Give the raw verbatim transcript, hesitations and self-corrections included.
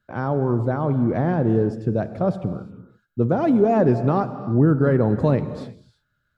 our value add is to that customer. The value add is not we're great on claims.